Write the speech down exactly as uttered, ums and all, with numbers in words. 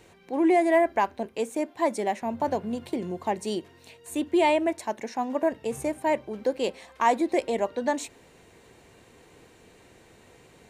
পুরুলিয়া জেলার প্রাক্তন এসএফআই জেলা সম্পাদক নিখিল মুখার্জি। সিপিআইএম এর ছাত্র সংগঠন এসএফআই এর উদ্যোগে আয়োজিত এই রক্তদান